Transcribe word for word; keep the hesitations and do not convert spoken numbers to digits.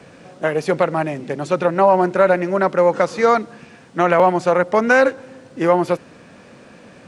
La agresión permanente. Nosotros no vamos a entrar a ninguna provocación, no la vamos a responder y vamos a...